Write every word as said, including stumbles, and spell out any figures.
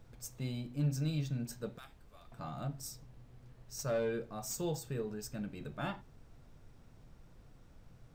It's the Indonesian to the back of our cards. So our source field is going to be the back.